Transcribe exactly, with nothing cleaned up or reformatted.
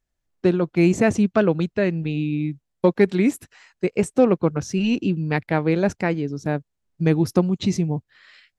de lo que hice así palomita en mi bucket list, de esto lo conocí y me acabé en las calles, o sea, me gustó muchísimo.